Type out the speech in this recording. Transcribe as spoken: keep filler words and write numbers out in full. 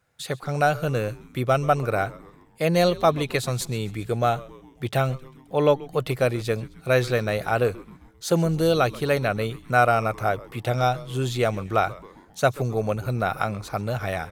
सेबखांना होनो बिबान बानग्रा एनेल पाब्लिकेसन्सनि बिगोमा बिथां अलक अधिकारीजों रायज्लायनाय आरो सोमोन्दो लाखिलायनानै नारा नाथा बिथाङा जुजियामोनब्ला जाफुंगौमोन होनना आं साननो हाया।